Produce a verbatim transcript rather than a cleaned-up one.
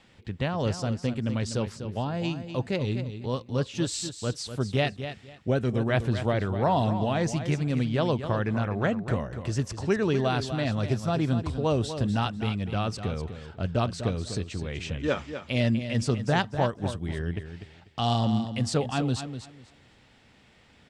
to Dallas, I'm thinking to myself, why, okay, well, let's just, let's forget whether the ref is right or wrong. Why is he giving him a yellow card and not a red card? Because it's clearly last man. Like, it's not even close to not being a Dogsko, a Dogsko situation. Yeah. And, and so that part was weird. Um, and so I was...